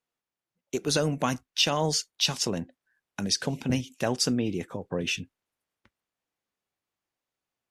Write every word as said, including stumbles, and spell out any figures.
It was owned by Charles Chatelain and his company Delta Media Corporation.